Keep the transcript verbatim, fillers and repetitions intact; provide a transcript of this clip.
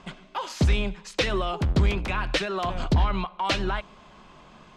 Scene stiller, green Godzilla, armor on like